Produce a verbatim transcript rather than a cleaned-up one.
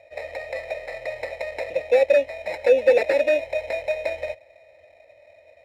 las cuatro, las seis de la tarde.